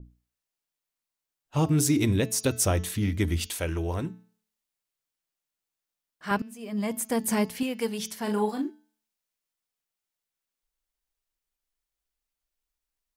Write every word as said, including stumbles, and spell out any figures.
Haben Sie in letzter Zeit viel Gewicht verloren? Haben Sie in letzter Zeit viel Gewicht verloren?